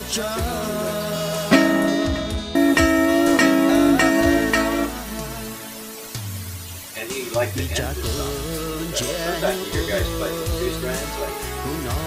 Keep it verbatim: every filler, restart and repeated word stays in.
And you like the end of the song. Sometimes you hear guys play two strands like